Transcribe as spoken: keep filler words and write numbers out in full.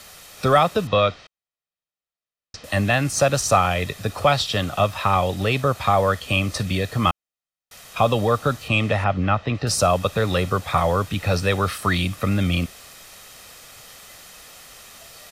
Throughout the book, and then set aside the question of how labor power came to be a commodity, how the worker came to have nothing to sell but their labor power because they were freed from the means